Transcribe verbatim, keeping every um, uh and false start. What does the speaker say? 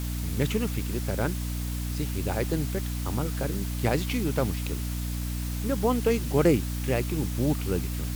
مےٚ چھنہٕ فکر تران ز ہدایتن پیٹھ عمل کرٕنۍ کیازِ چھ یوتاہ مشکل۔ مےٚ ووٚن تۄہہ گۄڑے ٹریکنگ بوٗٹھ لٲگتھ یُن۔